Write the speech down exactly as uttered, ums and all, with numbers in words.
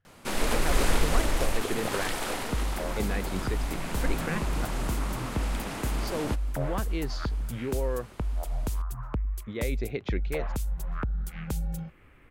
The mic thought they should interact in nineteen sixty. Pretty cracky. So what is your yay to hit your kids?